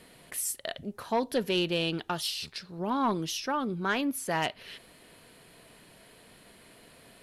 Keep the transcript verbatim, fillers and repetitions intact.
cultivating a strong, strong mindset